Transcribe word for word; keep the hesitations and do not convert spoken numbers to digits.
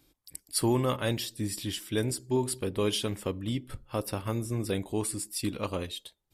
Zone einschließlich Flensburgs bei Deutschland verblieb, hatte Hansen sein großes Ziel erreicht.